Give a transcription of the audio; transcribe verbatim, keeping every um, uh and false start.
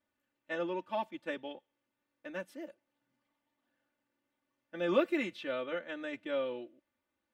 and a little coffee table, and that's it. And they look at each other and they go,